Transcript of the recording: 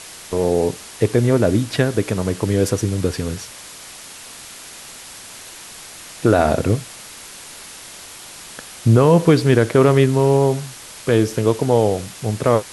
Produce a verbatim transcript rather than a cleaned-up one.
O he tenido la dicha de que no me he comido esas inundaciones. Claro. No, pues mira que ahora mismo pues tengo como un trabajo